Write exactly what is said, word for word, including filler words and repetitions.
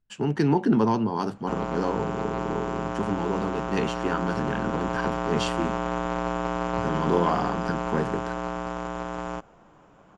مش ممكن ممكن نبقى نقعد مع بعض في مرة كده ونشوف الموضوع ده ونتناقش فيه عامة، يعني لو انت حابب تناقش فيه الموضوع عامة كويس جدا.